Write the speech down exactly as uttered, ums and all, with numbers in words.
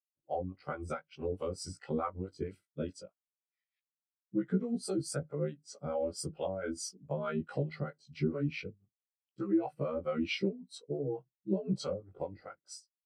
on transactional versus collaborative later. We could also separate our suppliers by contract duration. Do we offer very short or long-term contracts?